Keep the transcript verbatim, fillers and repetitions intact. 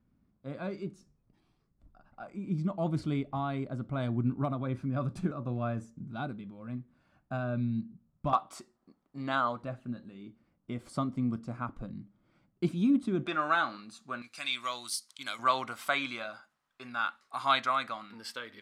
It's uh, he's not obviously. I as a player wouldn't run away from the other two, otherwise that'd be boring. Um, but now, definitely, if something were to happen, if you two had been around when Kenny Rolls, you know, rolled a failure in that Hydreigon in the stadium,